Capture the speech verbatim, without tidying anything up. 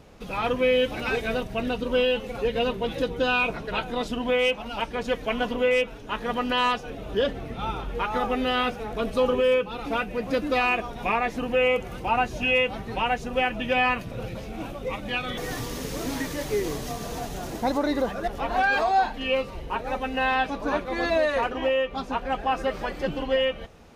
दहा रुपये, एक हजार पन्नास रुपये, एक हजार पंच्याहत्तर, अकराशे रुपये, अकराशे पन्नास रुपये, अकरा पन्नास, अकरा पन्नास, पंचावन्न रुपये, साठ पंच्याहत्तर, बाराशे रुपये, बाराशे, बाराशे रुपये अर्टिगर, अकरा पन्नास, साठ रुपये, अकरा पासष्ट पंच्याहत्तर रुपये.